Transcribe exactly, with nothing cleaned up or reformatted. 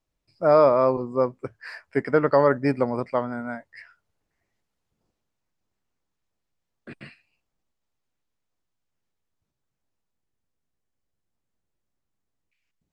اه اه بالظبط. تكتب لك عمر جديد لما تطلع من هناك.